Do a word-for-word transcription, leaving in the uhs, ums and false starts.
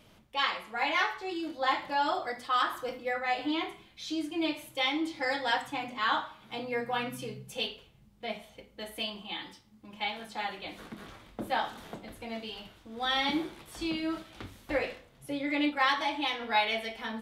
Guys, right after you let go or toss with your right hand, she's going to extend her left hand out, and you're going to take the, the same hand. Okay, let's try it again. So it's going to be one, two, three. So you're going to grab that hand right as it comes